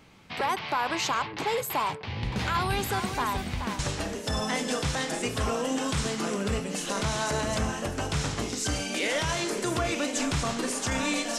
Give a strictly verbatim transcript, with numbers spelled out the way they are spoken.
Brett Barbershop Playset. Hours of fun. And your fancy clothes when you were living high. Yeah, I used to wave at you from the street.